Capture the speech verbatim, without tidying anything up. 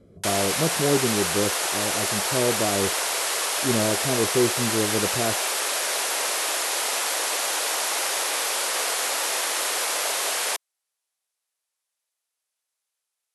by much more than your book. I, I can tell by, you know, our conversations over the past